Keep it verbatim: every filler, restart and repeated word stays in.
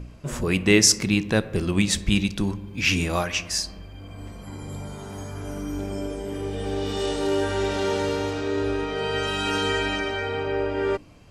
foi descrita pelo espírito Georges.